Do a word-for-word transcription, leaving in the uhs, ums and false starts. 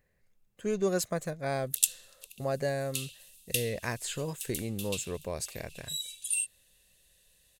توی دو قسمت قبل اومدم اطراف این موضوع رو باز کردم.